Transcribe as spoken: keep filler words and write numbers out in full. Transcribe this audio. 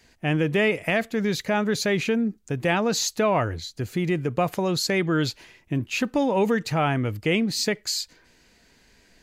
And the day after this conversation, the Dallas Stars defeated the Buffalo Sabres in triple overtime of Game six